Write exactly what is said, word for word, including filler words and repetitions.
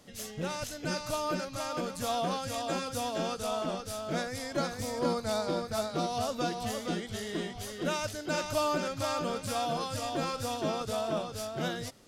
داد نکن منو جای ندادم غیر خونت الله وکیلی داد نکن منو جای ندادم